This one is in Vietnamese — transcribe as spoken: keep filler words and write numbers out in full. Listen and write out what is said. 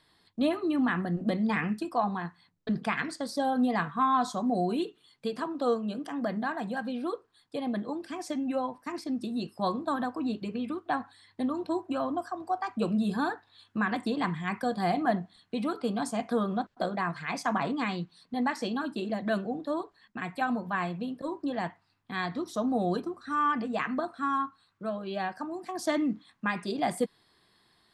Nếu như mà mình bệnh nặng chứ còn mà mình cảm sơ sơ như là ho, sổ mũi thì thông thường những căn bệnh đó là do virus, cho nên mình uống kháng sinh vô, kháng sinh chỉ diệt khuẩn thôi, đâu có diệt được virus đâu, nên uống thuốc vô nó không có tác dụng gì hết, mà nó chỉ làm hại cơ thể mình. Virus thì nó sẽ thường nó tự đào thải sau bảy ngày, nên bác sĩ nói chị là đừng uống thuốc mà cho một vài viên thuốc như là, à, thuốc sổ mũi, thuốc ho để giảm bớt ho, rồi, à, không uống kháng sinh mà chỉ là xịt